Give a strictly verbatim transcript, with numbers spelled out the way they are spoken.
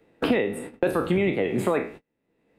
kids, that's for communicating. It's for like